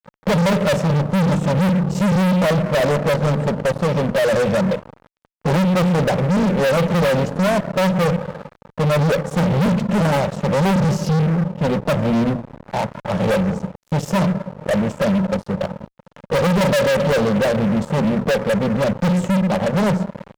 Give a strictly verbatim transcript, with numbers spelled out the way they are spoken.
que mai facilite celui si il faut à l'occasion de ce procès, je ne parlerai jamais. Pour le procès Barbie est rentré dans l'histoire tant que, comment dire, c'est une victoire sur l'indicible qu'elle n'est pas venue à, à réaliser. C'est ça la mission du procès Barbie. Et regarde avec les gardes du sceau du peuple avait bien perçu par avance